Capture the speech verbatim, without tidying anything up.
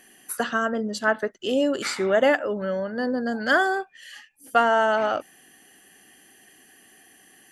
لسه هاعمل مش عارفة إيه وإشي ورق ونا نا نا نا ف